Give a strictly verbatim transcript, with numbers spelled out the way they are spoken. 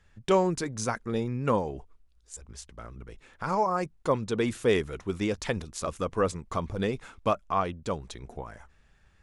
"Don't exactly know," said Mister Bounderby, "how I come to be favoured with the attendance of the present company, but I don't inquire."